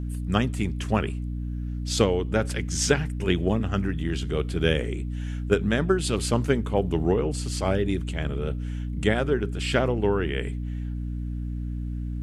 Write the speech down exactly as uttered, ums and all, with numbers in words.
nineteen twenty. So that's exactly one hundred years ago today that members of something called the Royal Society of Canada gathered at the Chateau Laurier